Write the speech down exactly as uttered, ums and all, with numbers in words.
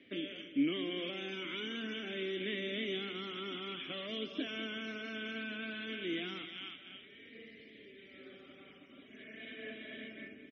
نور عيني يا حسين يا